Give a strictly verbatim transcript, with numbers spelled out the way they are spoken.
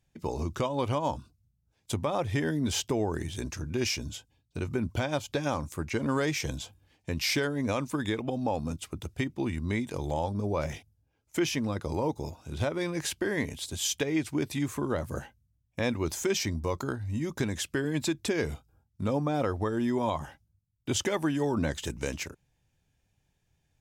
people who call it home. It's about hearing the stories and traditions that have been passed down for generations and sharing unforgettable moments with the people you meet along the way. Fishing like a local is having an experience that stays with you forever. And with Fishing Booker, you can experience it too, no matter where you are. Discover your next adventure.